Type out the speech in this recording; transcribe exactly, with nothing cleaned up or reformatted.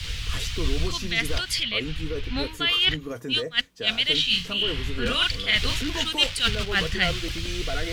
다시 또 로봇 시리즈가 인기가 받는 것 같은데. 자, 참고해 보시고요. 즐겁고 끝나고 멋진 하루 되시기 바라겠습니다.